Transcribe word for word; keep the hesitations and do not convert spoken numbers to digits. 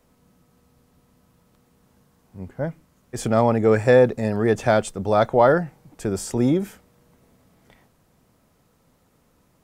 Okay, so now I want to go ahead and reattach the black wire to the sleeve.